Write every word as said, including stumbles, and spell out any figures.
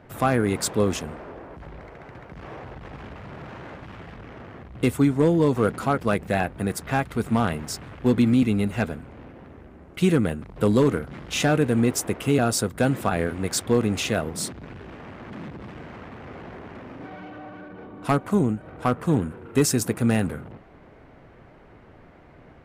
Fiery explosion. If we roll over a cart like that and it's packed with mines, we'll be meeting in heaven. Peterman, the loader, shouted amidst the chaos of gunfire and exploding shells. Harpoon, Harpoon, this is the commander.